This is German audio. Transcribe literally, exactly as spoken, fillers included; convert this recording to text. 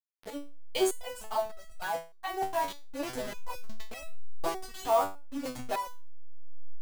ist es auch bereit, eine Reichweite und zu schauen, wie wir